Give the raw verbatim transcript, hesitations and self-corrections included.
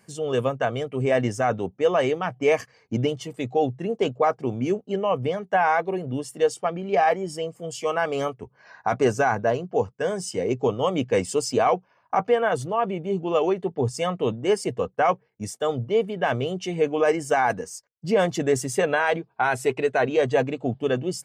Um levantamento realizado pela Emater identificou trinta e quatro mil e noventa agroindústrias familiares em funcionamento. Apesar da importância econômica e social, apenas nove vírgula oito por cento desse total estão devidamente regularizadas. Diante desse cenário, a Secretaria de Agricultura do Estado